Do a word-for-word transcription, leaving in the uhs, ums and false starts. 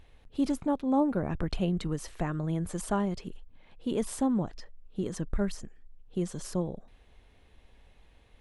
He does not longer appertain to his family and society. He is somewhat. He is a person. He is a soul.